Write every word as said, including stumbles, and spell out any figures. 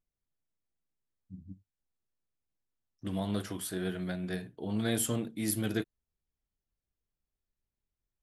Hı hı. Duman da çok severim ben de. Onun en son İzmir'de